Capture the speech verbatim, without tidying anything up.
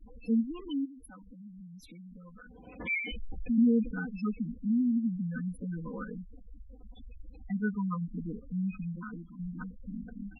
In handing himself to the ministry was over, he knew that how can anyone who denies their Lord ever go on to do anything valuable in God's kingdom?